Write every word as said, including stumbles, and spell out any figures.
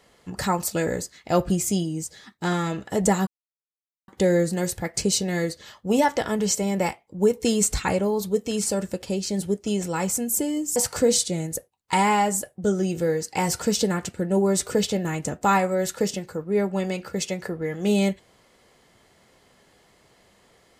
counselors, L P Cs, um, doctors, nurse practitioners. We have to understand that with these titles, with these certifications, with these licenses, as Christians, as believers, as Christian entrepreneurs, Christian nine to fivers, Christian career women, Christian career men,